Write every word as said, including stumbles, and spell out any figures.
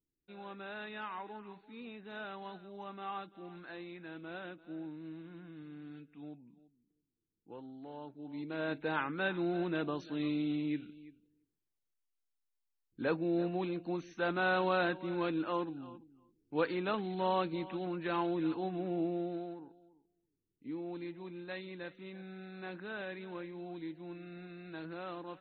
وما يعرج فيها وهو معكم أينما كنتم والله بما تعملون بصير له ملك السماوات والأرض وإلى الله ترجع الأمور يولج الليل في النهار ويولج النهار